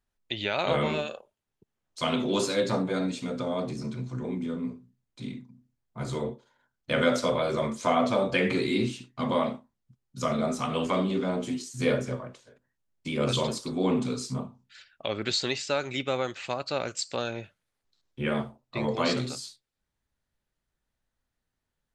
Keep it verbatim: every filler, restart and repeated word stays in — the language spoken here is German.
Ja, Ähm, aber Seine Großeltern wären nicht mehr da, die sind in Kolumbien. Die, also, er wäre zwar bei seinem Vater, denke ich, aber seine ganz andere Familie wäre natürlich sehr, sehr weit weg, die er das sonst stimmt. gewohnt ist, ne? Aber würdest du nicht sagen, lieber beim Vater als bei Ja, den aber Großeltern? beides.